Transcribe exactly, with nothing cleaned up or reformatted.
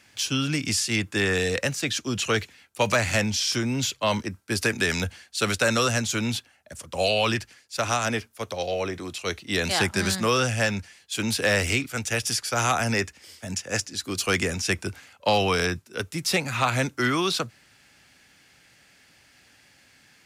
tydelig i sit øh, ansigtsudtryk for, hvad han synes om et bestemt emne. Så hvis der er noget, han synes er for dårligt, så har han et for dårligt udtryk i ansigtet. Ja. Mm. Hvis noget, han synes er helt fantastisk, så har han et fantastisk udtryk i ansigtet. Og, øh, og de ting har han øvet sig